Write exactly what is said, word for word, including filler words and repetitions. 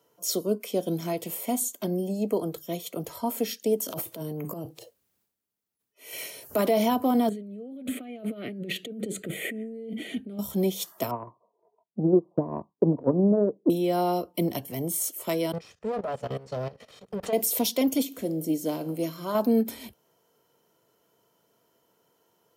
zurückkehren, halte fest an Liebe und Recht und hoffe stets auf deinen Gott. Bei der Herborner Seniorenfeier war ein bestimmtes Gefühl noch nicht da, wie es da im Grunde eher in Adventsfeiern spürbar sein soll. Und selbstverständlich können Sie sagen, wir haben